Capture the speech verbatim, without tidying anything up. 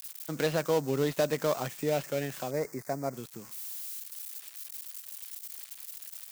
enpresako buru izateko akzio askoren jabe izan behar duzu.